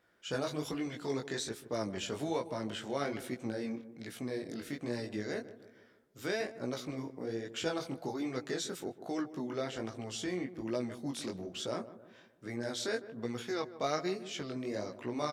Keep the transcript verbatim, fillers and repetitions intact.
שאנחנו יכולים לקרוא לכסף פעם בשבוע, פעם בשבועיים, לפי תנאי, לפני, לפי תנאי האיגרת, ואנחנו, כשאנחנו קוראים לכסף, או כל פעולה שאנחנו עושים, היא פעולה מחוץ לבורסה, והיא נעשית במחיר הפארי של הנייר. כלומר,